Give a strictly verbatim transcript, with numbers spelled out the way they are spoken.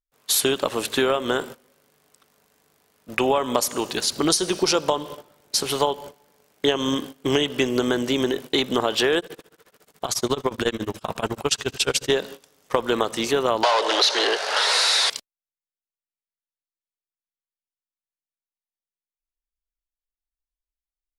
syt apo fytyra me duar mbas lutjes. Por nëse dikush e bën, sepse thotë jam më i bindur në mendimin e Ibn Haxherit, asnjë lloj problemi nuk ka, pa nuk është kjo çështje problematike dhe Allahu dhe më së miri.